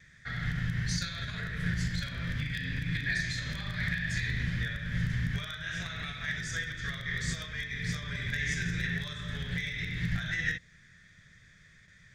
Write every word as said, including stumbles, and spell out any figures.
some color difference. So you can you can mess yourself up like that too. Yep. Well, and that's like when I painted the Saber truck. It was so big and so many faces, and it was full candy. I did it.